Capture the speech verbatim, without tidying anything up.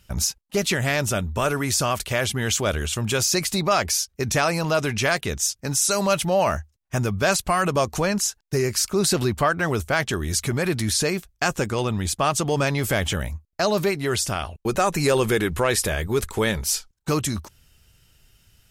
Get your hands on buttery soft cashmere sweaters from just sixty bucks, Italian leather jackets, and so much more. And the best part about Quince, they exclusively partner with factories committed to safe, ethical, and responsible manufacturing. Elevate your style without the elevated price tag with Quince. Go to